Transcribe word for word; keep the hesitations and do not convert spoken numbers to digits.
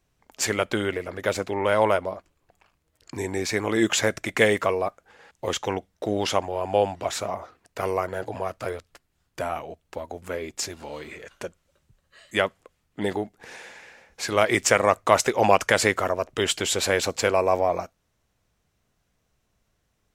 sillä tyylillä, mikä se tulee olemaan. Niin, niin siinä oli yksi hetki keikalla, olisiko ollut Kuusamoa, Mombasaa, tällainen, kun mä tajuin, että tää uppoa kuin veitsi voi. Että, ja niin kuin sillä itse rakkaasti omat käsikarvat pystyssä seisot siellä lavalla.